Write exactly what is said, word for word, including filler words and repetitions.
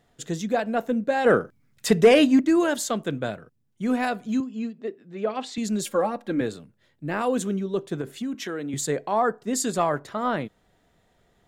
because you got nothing better. Today, you do have something better. You have, you, you, the, the off season is for optimism. Now is when you look to the future and you say, Art, this is our time.